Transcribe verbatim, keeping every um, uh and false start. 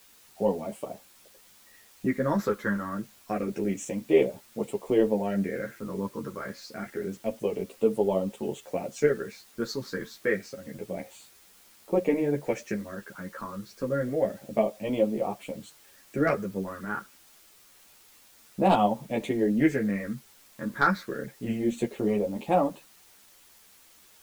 or Wi-Fi. You can also turn on Auto Delete Sync Data, which will clear Valarm data from the local device after it is uploaded to the Valarm Tools cloud servers. This will save space on your device. Click any of the question mark icons to learn more about any of the options throughout the Valarm app. Now, enter your username and password you used to create an account